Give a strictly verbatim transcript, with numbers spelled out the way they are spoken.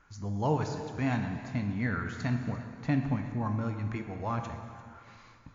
It's the lowest it's been in ten years, ten point four million people watching.